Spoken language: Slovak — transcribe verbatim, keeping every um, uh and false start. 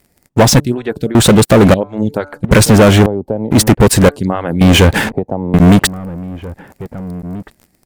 vlastne tí ľudia, ktorí už sa dostali k albumu, tak presne zažívajú ten istý pocit, aký máme my, že je tam mix, máme my, že je tam mix